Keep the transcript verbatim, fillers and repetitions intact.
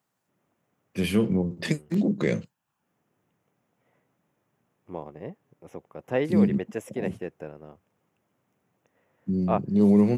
でしょ？もう天国やん。まあね、そっか、タイ料理めっちゃ好きな人やったらな。うん、あ、いや俺